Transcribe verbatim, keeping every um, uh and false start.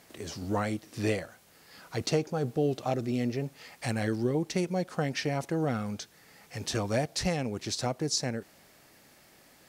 is right there. I take my bolt out of the engine and I rotate my crankshaft around until that ten, which is topped at center,